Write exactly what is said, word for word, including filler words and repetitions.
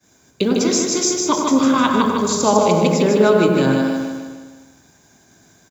You know, just just not too hard, not too soft, and mix very well with the